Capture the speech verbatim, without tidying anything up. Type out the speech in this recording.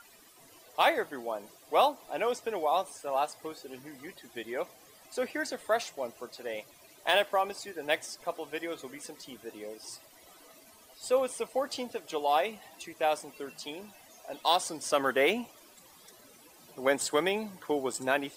Hi everyone! Well, I know it's been a while since I last posted a new YouTube video, so here's a fresh one for today, and I promise you the next couple videos will be some tea videos. So it's the fourteenth of July two thousand thirteen, an awesome summer day. I went swimming, pool was ninety